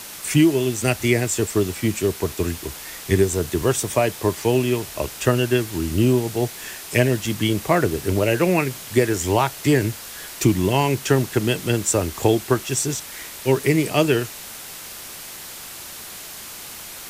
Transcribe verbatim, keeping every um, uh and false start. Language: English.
Fuel is not the answer for the future of Puerto Rico. It is a diversified portfolio, alternative, renewable energy being part of it. And what I don't want to get is locked in to long-term commitments on coal purchases or any other